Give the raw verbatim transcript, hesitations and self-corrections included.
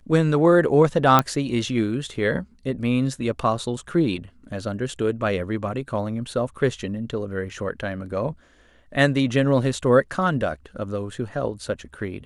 When the word orthodoxy is used here, it means the Apostles' Creed, as understood by everybody calling himself Christian until a very short time ago, and the general historic conduct of those who held such a creed.